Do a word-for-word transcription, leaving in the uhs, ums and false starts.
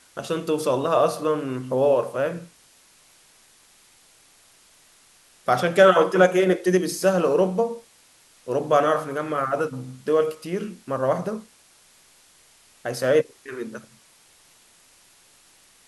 عشان توصل لها اصلا حوار، فاهم؟ فعشان كده انا قلت لك ايه، نبتدي بالسهل، اوروبا. اوروبا هنعرف نجمع عدد دول كتير مره واحده، هيساعدنا جامد ده.